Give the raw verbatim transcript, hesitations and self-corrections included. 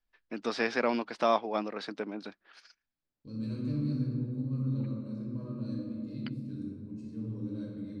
Entonces ese era uno que estaba jugando recientemente. Pues mira que a mí hace poco me regalaron ese para la Epic Games. Yo hace muchísimo juego de la Epic Games.